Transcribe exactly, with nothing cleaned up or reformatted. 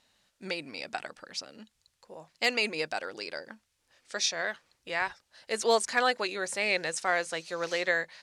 made me a better person. Cool. And made me a better leader. For sure. Yeah. It's well, it's kind of like what you were saying as far as like your relator,